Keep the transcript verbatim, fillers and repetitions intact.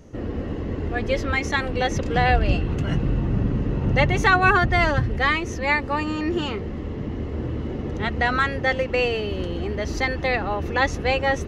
Or just my sunglasses blurry. That is our hotel, guys. We are going in here at the Mandalay Bay in the center of Las Vegas,